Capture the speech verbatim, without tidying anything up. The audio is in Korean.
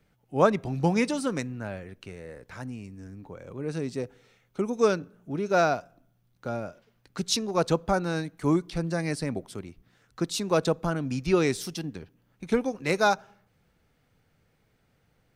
어안이 벙벙해져서 맨날 이렇게 다니는 거예요. 그래서 이제 결국은 우리가 그러니까 그 친구가 접하는 교육 현장에서의 목소리, 그 친구가 접하는 미디어의 수준들, 결국 내가